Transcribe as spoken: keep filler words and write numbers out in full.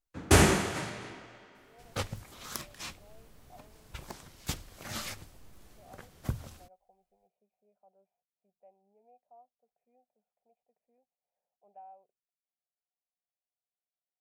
Und auch